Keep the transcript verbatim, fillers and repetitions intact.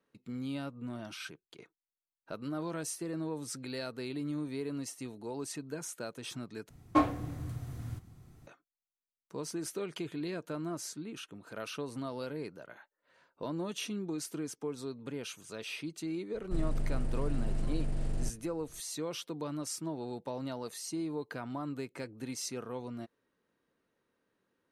Ни одной ошибки. Одного растерянного взгляда или неуверенности в голосе достаточно для того. После стольких лет она слишком хорошо знала Рейдера. Он очень быстро использует брешь в защите и вернет контроль над ней, сделав все, чтобы она снова выполняла все его команды как дрессированная.